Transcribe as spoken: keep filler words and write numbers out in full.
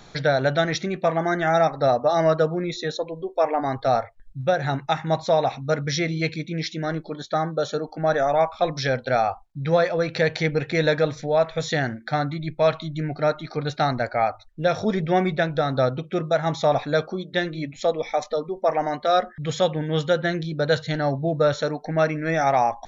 لە دانیشتنی پەرلەمانی عێراقدا بە ئامادەبوونی سێ سەد و دوو پەرلەمانتار بەرهەم ئەحمەد ساڵح بەربژێری یەکێتی نیشتیمانی کوردستان بە سەرۆکوماری عێراق هەڵبژێردرا دوای ئەوەی کە کێبرکێ لەگەڵ فواد حوسێن کاندیدی پارتی دیموکراتی کوردستان دەکات. لە خوری دوامی دەنگداندا دکتۆر بەرهەم ساڵح لە کوی دەنگی دوو سەد و هەفتە و دوو پەرلەمانتار دوو سەد و نۆزدە دەنگی بەدەست هێنا و بوو بە سەرۆکوماری نوێی عێراق.